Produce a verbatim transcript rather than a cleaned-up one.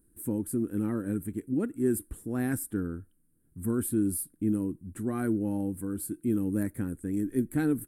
folks in, in our edification, what is plaster versus, you know, drywall versus, you know, that kind of thing? It, it kind of